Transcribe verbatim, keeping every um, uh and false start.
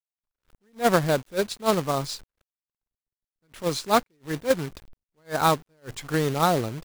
We never had fits, none of us. And 'twas lucky we didn't, way out there to Green Island.